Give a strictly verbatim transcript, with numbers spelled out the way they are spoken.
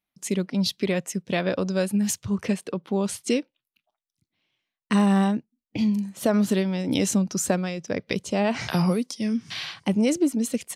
si rok inšpiráciu práve od vás na podcast o pôste. A samozrejme, nie som tu sama, je tu aj Peťa. Ahojte. A dnes by sme sa chceli